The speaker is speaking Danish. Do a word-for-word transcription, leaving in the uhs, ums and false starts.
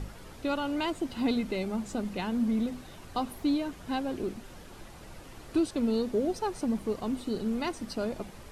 Det var der en masse dejlige damer, som gerne ville, og fire har valgt ud. Du skal møde Rosa, som har fået omsyet en masse tøj og